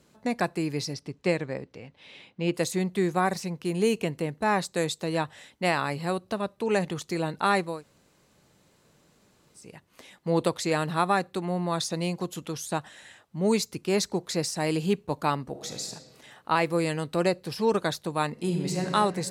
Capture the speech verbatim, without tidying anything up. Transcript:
negatiivisesti terveyteen. Niitä syntyy varsinkin liikenteen päästöistä ja ne aiheuttavat tulehdustilan aivoihin. Muutoksia on havaittu muun muassa niin kutsutussa muistikeskuksessa eli hippokampuksessa. Aivojen on todettu surkastuvan ihmisen altistumiseen.